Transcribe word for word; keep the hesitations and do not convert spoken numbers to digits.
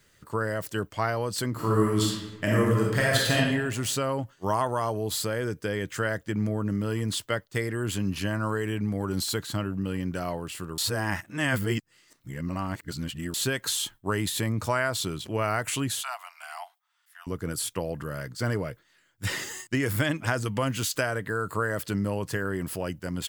craft, their pilots and crews. And over the past ten years or so, Rah-Rah will say that they attracted more than a million spectators and generated more than six hundred million dollars for the Navi. Six racing classes. Well, actually seven now, if you're looking at stall drags. Anyway, the event has a bunch of static aircraft and military and flight demonstrations.